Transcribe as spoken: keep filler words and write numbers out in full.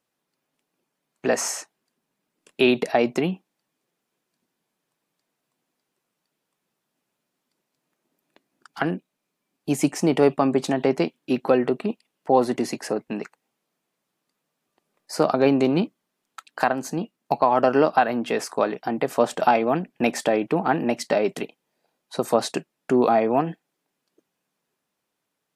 plus eight i three and ఈ సిక్స్ని ఇటువైపు పంపించినట్టయితే equal Tuki positive six అవుతుంది. సో అగైన్ దీన్ని కరెంట్స్ని ఒక ఆర్డర్లో అరేంజ్ చేసుకోవాలి. అంటే first I one, next I two and next I three. So first two I one,